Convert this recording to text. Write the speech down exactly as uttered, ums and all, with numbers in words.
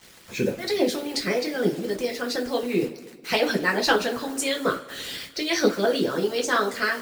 是的。那这也说明茶叶这个领域的电商渗透率还有很大的上升空间嘛，这也很合理啊，因为像咖